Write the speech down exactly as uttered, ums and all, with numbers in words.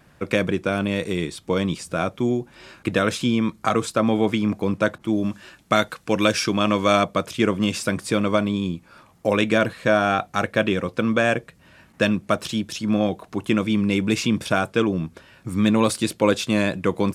Velké Británie i Spojených států. K dalším Arustamovovým kontaktům pak podle Schumannova patří rovněž sankcionovaný oligarcha Arkady Rottenberg. Ten patří přímo k Putinovým nejbližším přátelům. V minulosti společně dokonce